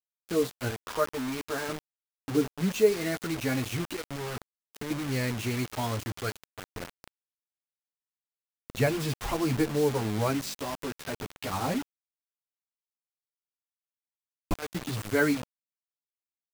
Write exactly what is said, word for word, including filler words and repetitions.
It was an incredible meet for him. With U J and Anthony Jennings, you get more Stephen Yan, Jamie Collins replacement like that. Jennings is probably a bit more of a run stopper type of guy. I think he's very